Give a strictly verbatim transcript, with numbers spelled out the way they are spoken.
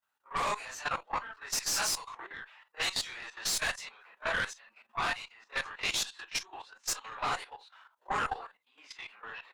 Rogue has had a wonderfully successful career thanks to his dispensing with Confederates and confining his depredations to jewels and similar valuables, portable and easy to convert into